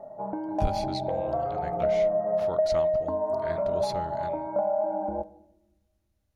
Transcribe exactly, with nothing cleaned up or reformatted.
This is normal in English, for example, and also in